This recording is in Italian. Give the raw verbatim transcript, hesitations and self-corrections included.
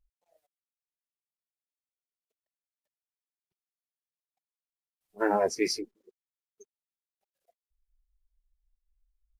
Ah, sì, sì.